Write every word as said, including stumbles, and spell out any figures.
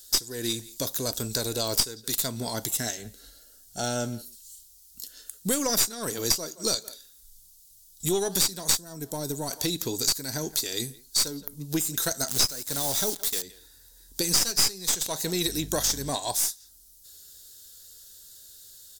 to really buckle up and da da da to become what I became. Um, real life scenario is like, look, you're obviously not surrounded by the right people that's going to help you, so we can correct that mistake and I'll help you. But instead, seeing it's just like immediately brushing him off,